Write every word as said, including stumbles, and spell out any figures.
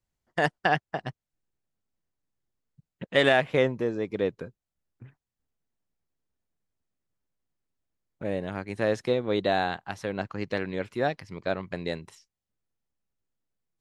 El agente secreto. Bueno, Joaquín, ¿sabes qué? Voy a ir a hacer unas cositas de la universidad que se me quedaron pendientes.